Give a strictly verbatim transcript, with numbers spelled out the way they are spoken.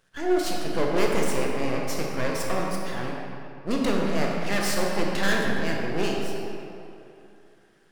I wish I could go with us every year, said Grace, almost pouting. We don't have, have so good time in every week.